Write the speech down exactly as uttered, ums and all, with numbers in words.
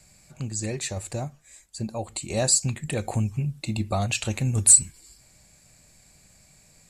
Gesellschafter sind auch die ersten Güterkunden, die die Bahnstrecke nutzen.